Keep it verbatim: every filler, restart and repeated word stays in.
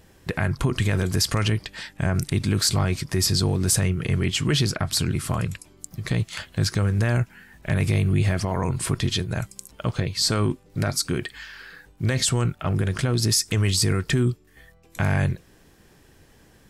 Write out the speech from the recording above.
and put together this project, um, it looks like this is all the same image, which is absolutely fine. Okay, let's go in there, and again we have our own footage in there. Okay, so that's good. Next one, I'm going to close this image zero two, and